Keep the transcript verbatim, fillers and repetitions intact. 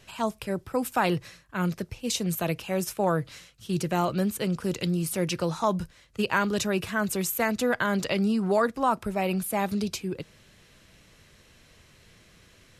healthcare profile and the patients that it cares for. Key developments include a new surgical hub, the ambulatory cancer centre and a new ward block providing seventy-two